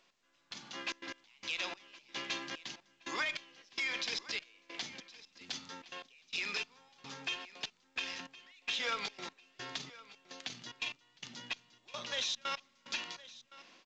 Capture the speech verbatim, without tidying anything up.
Get away. Reckless here to stay. Get in the groove. Make your move. Walk the show.